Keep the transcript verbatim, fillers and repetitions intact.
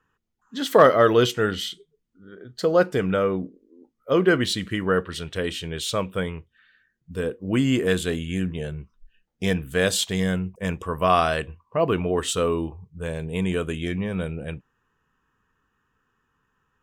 just for our, our listeners, to let them know, O W C P representation is something that we as a union invest in and provide, probably more so than any other union. And, and